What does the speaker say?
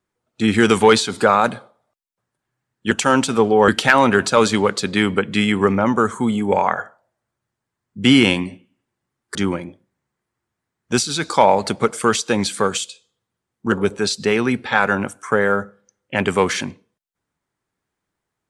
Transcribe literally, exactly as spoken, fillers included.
Do you hear the voice of God? You turn to the Lord. Your calendar tells you what to do, but do you remember who you are? Being, doing. This is a call to put first things first, with this daily pattern of prayer and devotion.